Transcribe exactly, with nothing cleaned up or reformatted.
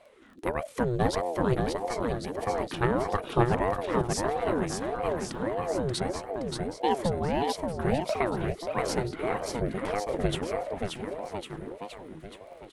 There were thunders and thunders and thunders and thunders that hovered outside evil waves of great terror, and sent out and